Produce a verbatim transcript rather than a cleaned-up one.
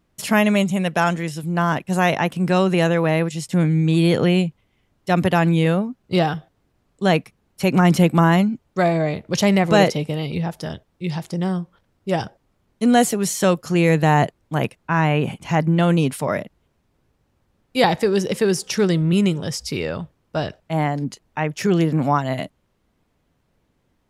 trying to maintain the boundaries of not, because I, I can go the other way, which is to immediately dump it on you. Yeah. Like, take mine, take mine. Right, right. Which I never but, would have taken it. You have to, you have to know. Yeah. Unless it was so clear that like I had no need for it. Yeah. If it was, if it was truly meaningless to you, but. And I truly didn't want it.